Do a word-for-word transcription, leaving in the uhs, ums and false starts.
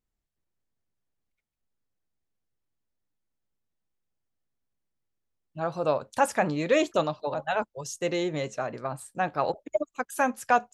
なるほど。確かに緩い人の方が長く押してるイメージはあります。なんかお金をたくさん使っ